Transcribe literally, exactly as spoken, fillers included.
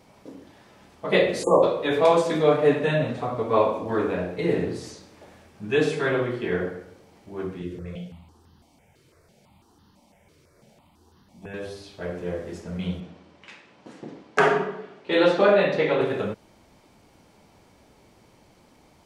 Okay, so if I was to go ahead then and talk about where that is, this right over here would be the mean. This right there is the mean. Okay, let's go ahead and take a look at the